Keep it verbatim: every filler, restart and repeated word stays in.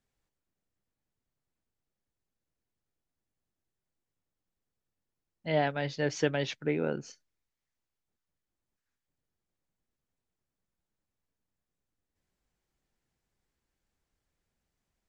É, mas deve ser mais perigoso.